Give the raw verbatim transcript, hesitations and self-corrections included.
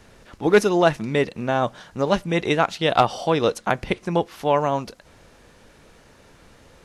We'll go to the left mid now, and the left mid is actually a Hoylett. I picked him up for around